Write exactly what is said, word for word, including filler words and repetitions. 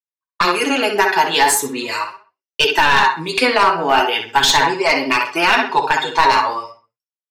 Agirre lehendakaria zubia eta Mikel Laboaren pasabidearen artean kokatuta dago.